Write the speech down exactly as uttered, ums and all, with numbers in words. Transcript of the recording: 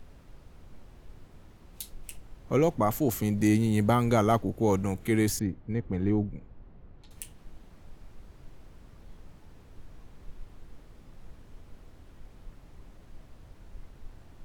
Ọlọ́pàá fòfin de yínyìn báńgà lákòókò ọdún Kérésì nípínlẹ̀ Ògùn.